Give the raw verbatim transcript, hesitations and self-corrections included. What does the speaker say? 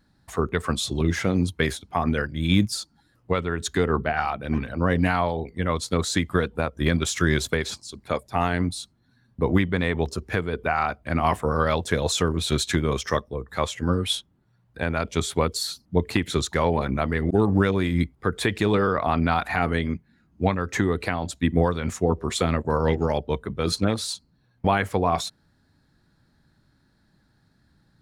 for different solutions based upon their needs, whether it's good or bad. And, and right now, you know, it's no secret that the industry is facing some tough times, but we've been able to pivot that and offer our L T L services to those truckload customers. And that's just what's what keeps us going. I mean, we're really particular on not having one or two accounts be more than four percent of our overall book of business. My philosophy